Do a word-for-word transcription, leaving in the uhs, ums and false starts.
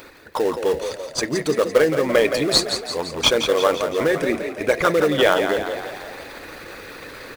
colpo, seguito da Brandon Matthews con duecentonovantadue metri e da Cameron Young